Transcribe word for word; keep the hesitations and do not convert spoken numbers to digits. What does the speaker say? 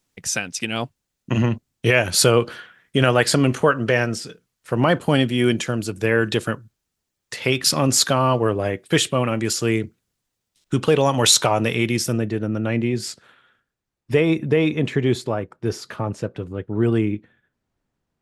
makes sense, you know? Mm-hmm. Yeah. So, you know, like some important bands from my point of view in terms of their different takes on ska were like Fishbone, obviously, who played a lot more ska in the eighties than they did in the nineties. They they introduced like this concept of like really